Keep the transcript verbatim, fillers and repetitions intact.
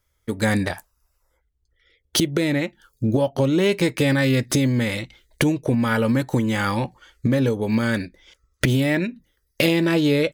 Uganda. Ki bene gwoko lee keken aye timme tung kumalo me kunyao me lobo man, pien en aye